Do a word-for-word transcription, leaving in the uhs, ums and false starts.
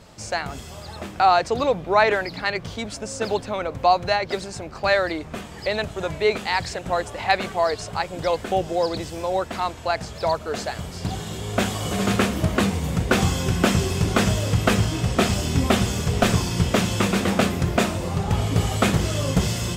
sound. Uh, it's a little brighter and it kind of keeps the cymbal tone above that, gives it some clarity. And then for the big accent parts, the heavy parts, I can go full bore with these more complex, darker sounds.